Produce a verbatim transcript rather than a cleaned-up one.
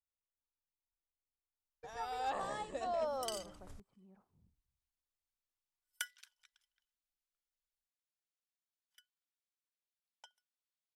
Захватить мир.